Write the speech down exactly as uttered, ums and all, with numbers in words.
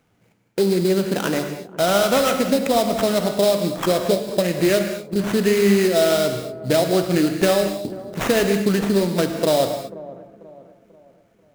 En je leven veranderd? Uh, wel, ek het net klaar met Sonja gepraat en so klop van die deur. Dit sê die uh, bellboy van die hotel, sê die polisie wil met my praat.